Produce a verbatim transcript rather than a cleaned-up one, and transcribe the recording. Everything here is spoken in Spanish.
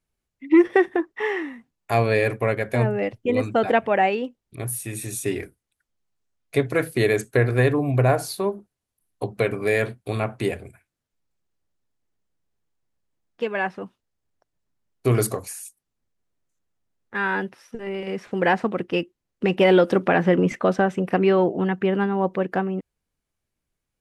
A ver, por acá tengo A otra ver, ¿tienes pregunta. otra por ahí? Ah, sí, sí, sí. ¿Qué prefieres, perder un brazo o perder una pierna? ¿Qué brazo? Tú lo escoges. Ah, entonces un brazo porque me queda el otro para hacer mis cosas. En cambio, una pierna no voy a poder caminar.